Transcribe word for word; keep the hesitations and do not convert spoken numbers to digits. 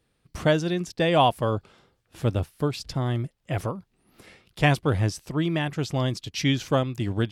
President's Day offer for the first time ever. Casper has three mattress lines to choose from. The original